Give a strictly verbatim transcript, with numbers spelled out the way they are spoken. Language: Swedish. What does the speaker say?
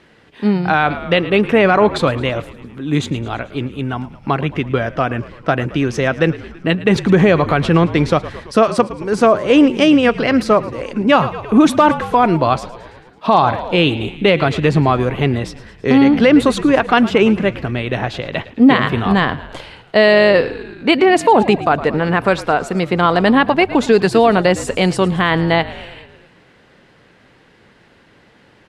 Mm. Uh, den, den kräver också en del lyssningar in, innan man riktigt börjar ta den, ta den till sig. Att den, den, den skulle behöva kanske någonting. Så, så, så, så Eini och Clem, så ja, hur stark fanbas har Eini? Det är kanske det som avgör hennes öde. Mm. Clem, så skulle jag kanske inte räkna med i det här skedet. Nej, nej. Uh, det, det är svårt tippad den här första semifinalen, men här på veckoslutet så ordnades en sån här